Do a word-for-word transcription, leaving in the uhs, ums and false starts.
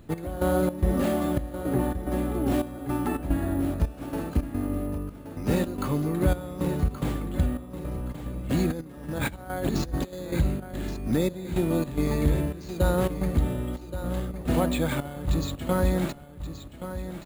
It'll come around, it'll come around. Even on the hardest day, maybe you will hear the sound of what your heart is trying, just trying.